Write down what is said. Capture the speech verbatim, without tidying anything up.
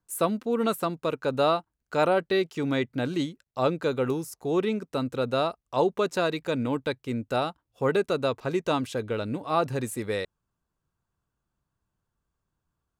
ಸಂಪೂರ್ಣ ಸಂಪರ್ಕದ ಕರಾಟೆ ಕ್ಯುಮೈಟ್ನಲ್ಲಿ, ಅಂಕಗಳು ಸ್ಕೋರಿಂಗ್ ತಂತ್ರದ ಔಪಚಾರಿಕ ನೋಟಕ್ಕಿಂತ ಹೊಡೆತದ ಫಲಿತಾಂಶಗಳನ್ನು ಆಧರಿಸಿವೆ.